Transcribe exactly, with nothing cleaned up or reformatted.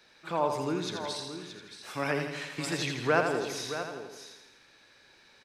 calls losers, right? He says, you rebels.